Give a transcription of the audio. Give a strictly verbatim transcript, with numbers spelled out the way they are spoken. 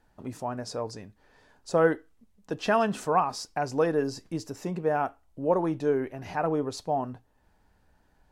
that we find ourselves in. So the challenge for us as leaders is to think about what do we do and how do we respond